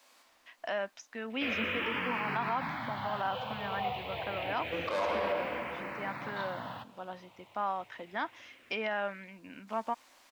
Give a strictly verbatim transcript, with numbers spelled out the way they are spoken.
Heu, parce que oui, j'ai fait des cours en arabe pendant la première année du baccalauréat, parce que j'étais un peu, heu, voilà, j'étais pas très bien et hem, pendant